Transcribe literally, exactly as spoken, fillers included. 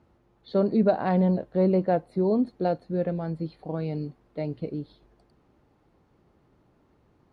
Schon über einen Relegationsplatz würde man sich freuen, denke ich.